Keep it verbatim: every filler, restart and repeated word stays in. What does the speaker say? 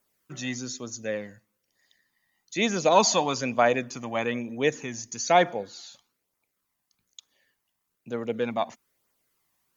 Jesus was there. Jesus also was invited to the wedding with his disciples. There would have been about